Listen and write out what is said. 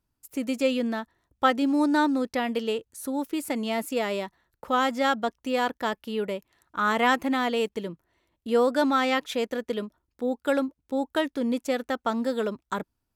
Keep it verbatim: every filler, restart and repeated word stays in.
സ്ഥിതിചെയ്യുന്ന പതിമൂന്നാം നൂറ്റാണ്ടിലെ സൂഫി സന്യാസിയായ ഖ്വാജ ബക്തിയാർ കാക്കിയുടെ ആരാധനാലയത്തിലും യോഗമായാ ക്ഷേത്രത്തിലും പൂക്കളും പൂക്കൾ തുന്നിച്ചേർത്ത പങ്കകളും അർപ്പിച്ചിട്ടുണ്ട്.